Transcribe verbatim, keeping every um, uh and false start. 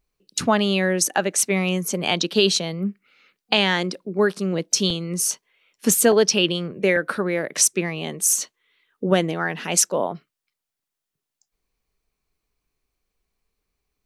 twenty years of experience in education and working with teens, facilitating their career experience when they were in high school.